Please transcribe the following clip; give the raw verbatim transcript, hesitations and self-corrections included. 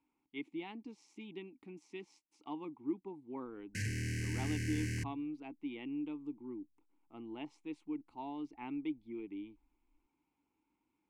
If the antecedent consists of a group of words, the relative comes at the end of the group, unless this would cause ambiguity.